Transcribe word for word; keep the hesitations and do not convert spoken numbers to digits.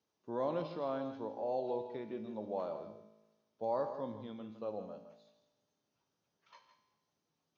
Purana shrines were all located in the wild, far from human settlements.